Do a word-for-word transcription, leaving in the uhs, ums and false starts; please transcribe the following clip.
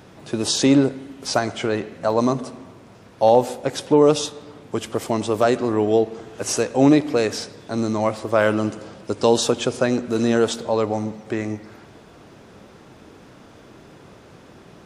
to the seal sanctuary element of Explorers, which performs a vital role. It's the only place in the north of Ireland that does such a thing, the nearest other one being